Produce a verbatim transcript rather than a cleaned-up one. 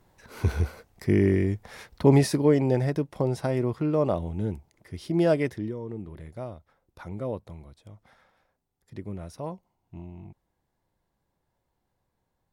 그 톰이 쓰고 있는 헤드폰 사이로 흘러나오는 그 희미하게 들려오는 노래가 반가웠던 거죠. 그리고 나서 음